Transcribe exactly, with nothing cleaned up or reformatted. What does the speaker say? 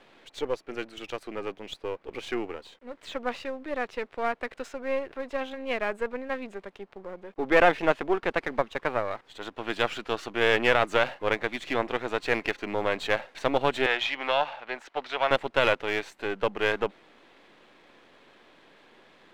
trzeba spędzać dużo czasu na zewnątrz, to dobrze się ubrać. No trzeba się ubierać ciepło, a tak to sobie powiedziała, że nie radzę, bo nienawidzę takiej pogody. Ubieram się na cebulkę tak jak babcia kazała. Szczerze powiedziawszy to sobie nie radzę, bo rękawiczki mam trochę za cienkie w tym momencie. W samochodzie zimno, więc podgrzewane fotele to jest dobry... Do...